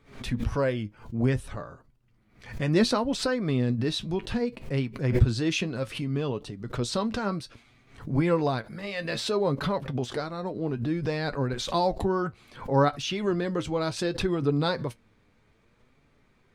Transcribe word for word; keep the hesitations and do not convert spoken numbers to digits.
to pray with her. And this, I will say, men, this will take a, a position of humility, because sometimes we are like, man, that's so uncomfortable, Scott. I don't want to do that, or it's awkward, or I, she remembers what I said to her the night before.